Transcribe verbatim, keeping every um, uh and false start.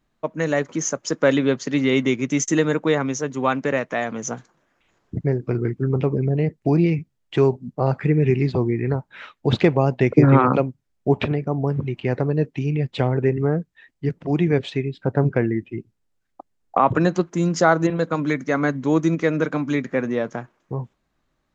अपने लाइफ की सबसे पहली वेब सीरीज यही देखी थी, इसलिए मेरे को ये हमेशा जुबान पे रहता है हमेशा। बिल्कुल बिल्कुल, मतलब मैंने पूरी जो आखिरी में रिलीज हो गई थी ना, उसके बाद देखी थी। हाँ। मतलब उठने का मन नहीं किया था, मैंने तीन या चार दिन में ये पूरी वेब सीरीज खत्म कर ली थी। आपने तो तीन चार दिन में कंप्लीट किया, मैं दो दिन के अंदर कंप्लीट कर दिया था।